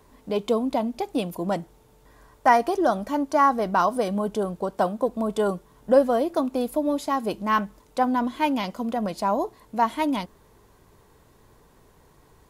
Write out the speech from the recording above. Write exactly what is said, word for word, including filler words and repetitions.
để trốn tránh trách nhiệm của mình. Tại kết luận thanh tra về bảo vệ môi trường của Tổng cục Môi trường đối với công ty Formosa Việt Nam trong năm hai nghìn không trăm mười sáu và hai nghìn